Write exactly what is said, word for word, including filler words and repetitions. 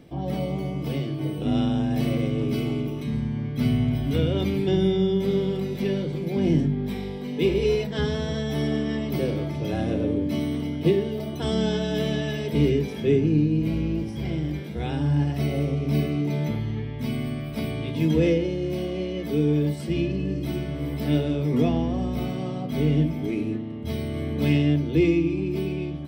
all went by. The moon just went behind a cloud to hide its face and cry. Did you ever see a robin weep when leaves